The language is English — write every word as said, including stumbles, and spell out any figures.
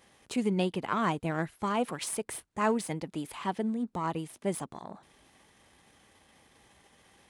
To the naked eye, there are five or six thousand of these heavenly bodies visible.